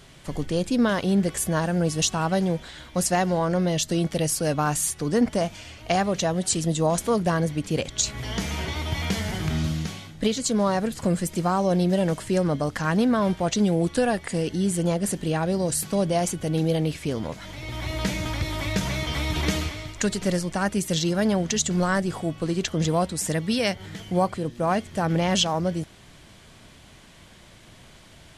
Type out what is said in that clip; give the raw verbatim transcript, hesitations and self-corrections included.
fakultetima, indeks naravno izveštavanju o svemu onome što interesuje vas studente. Evo o čemu će između ostalog danas biti reči. Pričat ćemo o Evropskom festivalu animiranog filma Balkanima. On počinje u utorak i za njega se prijavilo sto deset animiranih filmova. Čućete rezultate istraživanja o učešću mladih u političkom životu Srbije u okviru projekta Mreža omladine